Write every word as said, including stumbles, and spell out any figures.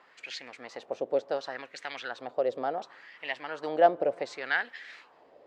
los próximos meses. Por supuesto, sabemos que estamos en las mejores manos, en las manos de un gran profesional